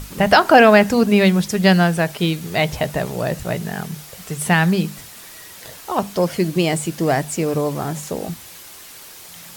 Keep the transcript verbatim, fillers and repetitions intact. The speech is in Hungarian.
Tehát akarom-e tudni, hogy most ugyanaz, aki egy hete volt, vagy nem? Tehát, hogy számít? Attól függ, milyen szituációról van szó.